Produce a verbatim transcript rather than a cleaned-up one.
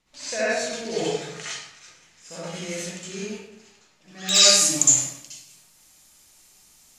Fecho o outro. Só que esse aqui é menorzinho.